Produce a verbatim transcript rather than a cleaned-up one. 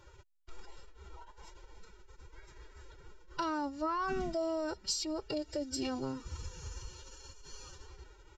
А ванда все это дело.